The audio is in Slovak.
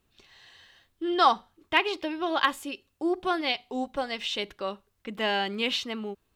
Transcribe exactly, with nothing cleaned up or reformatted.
No, takže to by bolo asi úplne, úplne všetko k dnešnému